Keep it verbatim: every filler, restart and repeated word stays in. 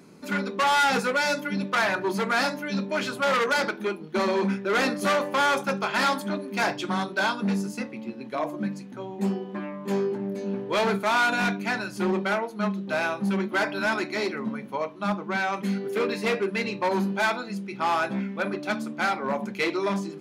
Through the briars, I ran through the brambles, I ran through the bushes where a rabbit couldn't go. They ran so fast that the hounds couldn't catch him, on down the Mississippi to the Gulf of Mexico. Well, we fired our cannons till the barrels melted down, so we grabbed an alligator and we fought another round. We filled his head with mini balls and powdered his behind. When we touched the powder off, the gator lost his